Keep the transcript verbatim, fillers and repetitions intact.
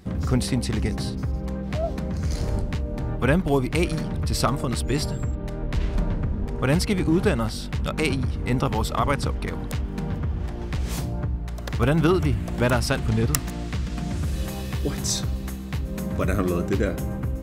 kunstig intelligens. Hvordan bruger vi A I til samfundets bedste? Hvordan skal vi uddanne os, når A I ændrer vores arbejdsopgaver? Hvordan ved vi, hvad der er sandt på nettet? What? Hvordan har du lavet det der?